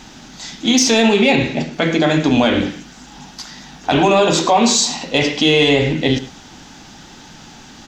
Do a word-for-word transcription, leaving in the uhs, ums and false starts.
Y se ve muy bien, es prácticamente un mueble. Algunos de los cons es que el